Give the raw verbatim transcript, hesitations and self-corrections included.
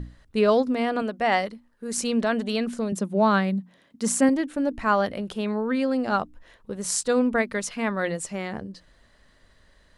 The old man on the bed, who seemed under the influence of wine, descended from the pallet and came reeling up with a stonebreaker's hammer in his hand.